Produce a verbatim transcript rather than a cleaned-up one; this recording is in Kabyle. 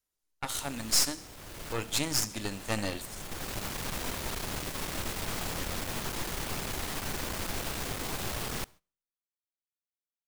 axxam-nsen urǧin zegglen tanalt.